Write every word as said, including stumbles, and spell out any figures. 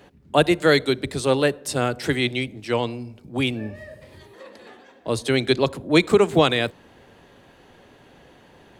I did very good because I let uh, Trivia Newton-John win. I was doing good. Look, we could have won out.